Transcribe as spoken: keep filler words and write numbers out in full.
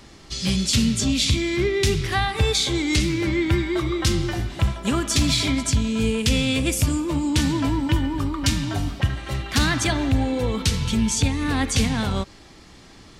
年轻几时开始，又几时结束？他叫我停下脚。